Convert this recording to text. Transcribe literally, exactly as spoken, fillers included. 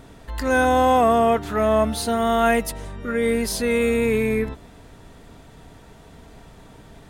Cloud from sight received.